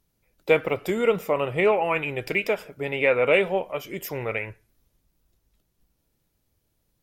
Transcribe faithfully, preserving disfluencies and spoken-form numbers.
Temperatueren fan in heel ein yn 'e tritich binne earder regel as útsûndering.